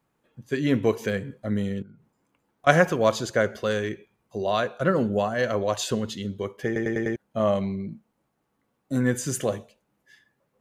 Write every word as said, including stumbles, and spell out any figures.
The Ian Book thing. I mean, I had to watch this guy play a lot. I don't know why I watched so much Ian Book tape. Um, and it's just like,